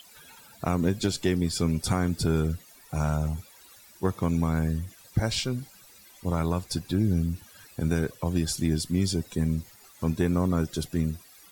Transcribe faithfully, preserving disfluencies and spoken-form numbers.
Um, it just gave me some time to uh, work on my passion, what I love to do, and, and that obviously is music. And from then on, I've just been